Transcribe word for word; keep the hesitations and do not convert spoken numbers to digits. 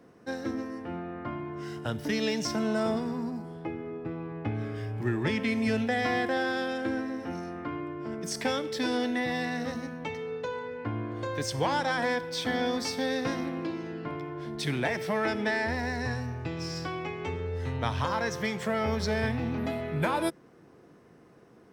I'm feeling so low. Rereading your letter, it's come to an end. That's what I have chosen. Too late for a mess. My heart has been frozen. Not a